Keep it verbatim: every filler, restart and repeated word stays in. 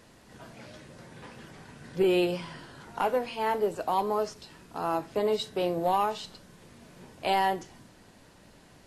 The other hand is almost uh, finished being washed, and